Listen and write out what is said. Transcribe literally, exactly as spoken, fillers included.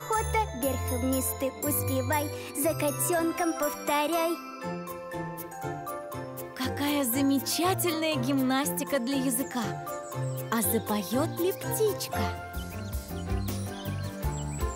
охота, вверх и вниз ты успевай, за котенком повторяй. Какая замечательная гимнастика для языка! А запоет ли птичка?